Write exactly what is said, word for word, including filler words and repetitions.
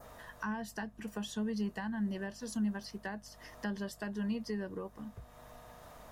Ha estat professor visitant en diverses universitats dels Estats Units i d'Europa.